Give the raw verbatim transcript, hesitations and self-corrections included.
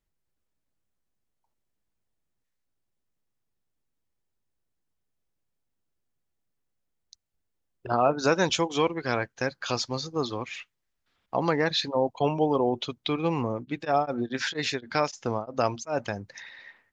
Ya abi zaten çok zor bir karakter. Kasması da zor. Ama gerçekten o komboları oturtturdun mu? Bir de abi refresher kastı mı adam zaten